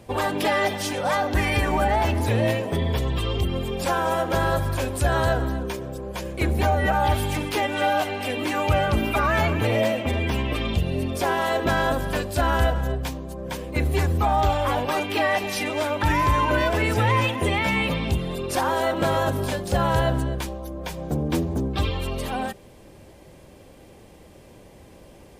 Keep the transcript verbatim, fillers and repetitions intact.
We'll catch you, I'll be waiting, time after time. If you're lost, you can look and you will find me, time after time. If you fall, I will catch you, I'll be waiting, time after time.